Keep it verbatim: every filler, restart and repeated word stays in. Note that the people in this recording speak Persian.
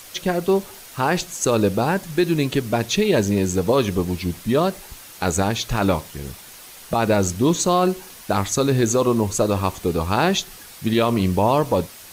کرد و هشت سال بعد بدون اینکه بچه‌ای از این ازدواج به وجود بیاد ازش طلاق گرفت. بعد از دو سال در سال هزار و نهصد و هفتاد و هشت ویلیام این بار با